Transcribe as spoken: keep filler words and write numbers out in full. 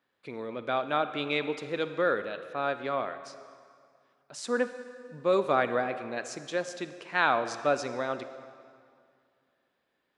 room about not being able to hit a bird at five yards. A sort of bovine ragging that suggested cows buzzing round a